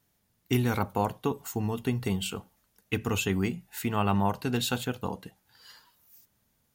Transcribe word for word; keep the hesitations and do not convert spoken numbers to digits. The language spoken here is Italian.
Il rapporto fu molto intenso, e proseguì fino alla morte del sacerdote.